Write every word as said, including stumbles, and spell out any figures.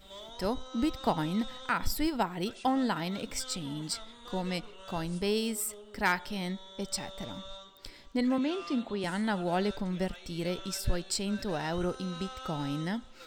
Bitcoin ha sui vari online exchange come Coinbase, Kraken, eccetera. Nel momento in cui Anna vuole convertire i suoi cento euro in Bitcoin,